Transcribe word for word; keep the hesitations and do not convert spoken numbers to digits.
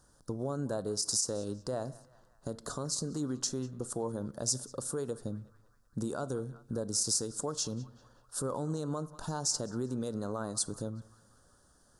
The one, that is to say, Death, had constantly retreated before him as if afraid of him. The other, that is to say, Fortune, for only a month past had really made an alliance with him.